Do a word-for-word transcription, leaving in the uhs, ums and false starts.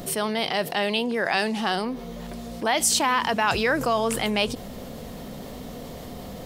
fulfillment of owning your own home. Let's chat about your goals and making